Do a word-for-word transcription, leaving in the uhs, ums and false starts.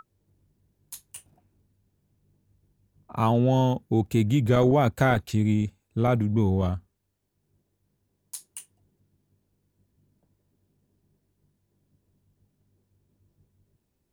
Àwọn òkè gíga wà káàkiri ládùúgbò wa.